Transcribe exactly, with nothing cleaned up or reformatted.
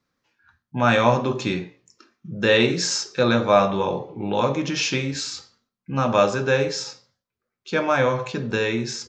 maior do que dez elevado ao log de x na base dez, que é maior que dez